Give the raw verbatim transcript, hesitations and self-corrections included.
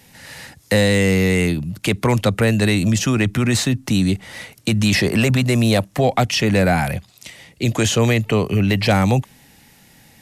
eh, che è pronto a prendere misure più restrittive e dice l'epidemia può accelerare. In questo momento leggiamo